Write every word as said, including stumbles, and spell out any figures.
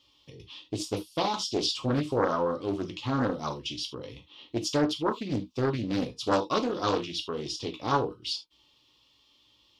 It's the fastest twenty-four hour over-the-counter allergy spray. It starts working in thirty minutes, while other allergy sprays take hours.